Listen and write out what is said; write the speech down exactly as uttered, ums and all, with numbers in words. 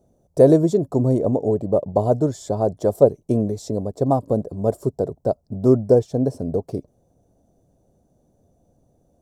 Television ꯀꯨꯝꯍꯩ ꯑꯃ ꯑꯣꯏꯔꯤꯕ ꯕꯍꯥꯗꯨꯔ ꯁꯥꯍ ꯖꯐꯔ ꯏꯪ ꯂꯤꯁꯤꯡ ꯑꯃ ꯆꯃꯥꯄꯟ ꯃꯔꯐꯨ ꯇꯔꯨꯛꯇ ꯗꯨꯔꯗꯔꯁꯟꯗ ꯁꯟꯗꯣꯛꯈꯤ꯫